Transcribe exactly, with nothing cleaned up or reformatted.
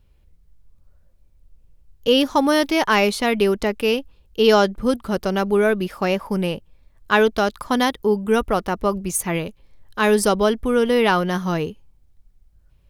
এই সময়তে আয়েশাৰ দেউতাকে এই অদ্ভুত ঘটনাবোৰৰ বিষয়ে শুনে আৰু তৎক্ষনাত উগ্ৰ প্ৰতাপক বিচাৰে আৰু জবলপুৰলৈ ৰাওনা হয়।